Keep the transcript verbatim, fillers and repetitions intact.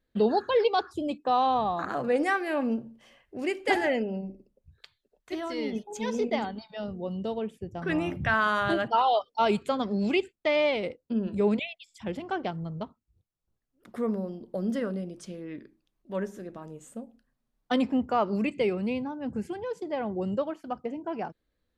너무 빨리 맞추니까. 아, 왜냐면 우리 때는 그치. 태연이 소녀시대 제일 아니면 원더걸스잖아. 그니까 어, 나, 나, 아, 있잖아. 우리 때 응. 연예인이 잘 생각이 안 난다? 그러면 언제 연예인이 제일 머릿속에 많이 있어? 아니, 그니까 우리 때 연예인 하면 그 소녀시대랑 원더걸스밖에 생각이 안 나.